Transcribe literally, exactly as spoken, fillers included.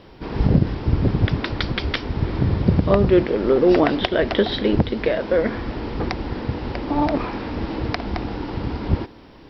Oh, do the little ones like to sleep together? Oh.